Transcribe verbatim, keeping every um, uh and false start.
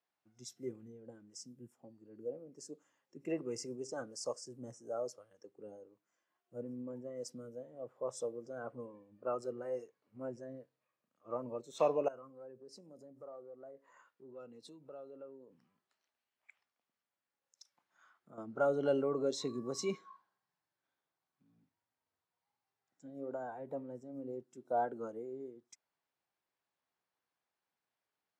Display हुने एउटा हामीले सिम्पल फर्म क्रिएट गऱ्यौँ अनि त्यसको त्यो क्रिएट भइसकेपछि हामीले सक्सेस मेसेज आओस् भनेर त्यो कुराहरू गऱ्यौँ। मैले चाहिँ यसमा चाहिँ अब फर्स्ट अफ अल चाहिँ आफ्नो ब्राउजरलाई मैले चाहिँ रन गर्छु। सर्भरलाई रन गरेपछि म चाहिँ ब्राउजरलाई उ गर्नेछु। ब्राउजरलाई ब्राउजरलाई लोड गरिसकेपछि चाहिँ एउटा आइटमलाई चाहिँ मैले एड टु कार्ट गरेँ।